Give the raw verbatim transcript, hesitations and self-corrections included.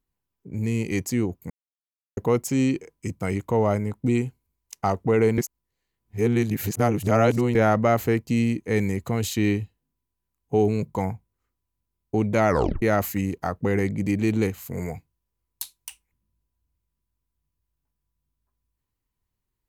ní etí òkun. Ẹ̀kọ́ tí ìtàn yìí kọ́ wa ni pé àpẹẹrẹ ní Hélèlì Fìsítàlù Járádó tí a bá fẹ́ kí ẹnìkan ṣe ohun kan, ó dára kí a fi àpẹẹrẹ gidi lélẹ̀ fún wọn.